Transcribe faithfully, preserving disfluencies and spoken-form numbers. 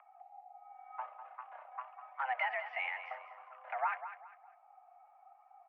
On the desert sands, the rock